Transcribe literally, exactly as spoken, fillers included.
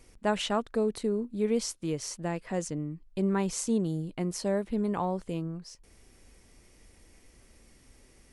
Thou shalt go to Eurystheus thy cousin in Mycenae, and serve him in all things.